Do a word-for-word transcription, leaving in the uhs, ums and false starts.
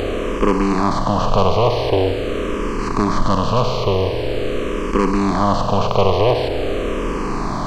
probíhá zkouška rozhlasu, zkouška rozhlasu, probíhá zkouška rozhlasu.